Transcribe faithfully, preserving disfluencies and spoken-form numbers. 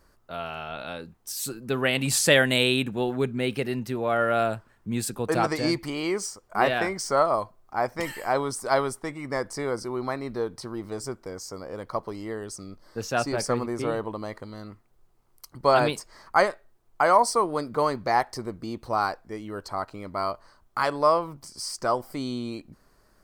uh, the Randy Serenade will would make it into our uh, musical top ten? Into the E Ps? I yeah. think so. I think I was I was thinking that too. As we might need to, to revisit this in, in a couple years and see if some of these are able to make them in. But I mean, I I also went going back to the B plot that you were talking about. I loved stealthy